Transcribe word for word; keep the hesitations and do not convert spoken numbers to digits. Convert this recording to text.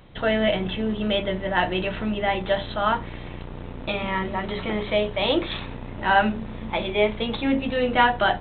toilet, and two, he made the, that video for me that I just saw. And I'm just going to say thanks. Um, I didn't think he would be doing that, but